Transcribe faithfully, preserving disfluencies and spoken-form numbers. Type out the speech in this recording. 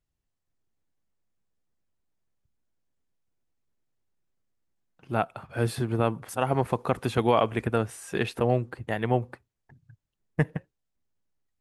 لا ما بحسش بطعم بصراحة، ما فكرتش اجوع قبل كده، بس قشطة ممكن يعني ممكن.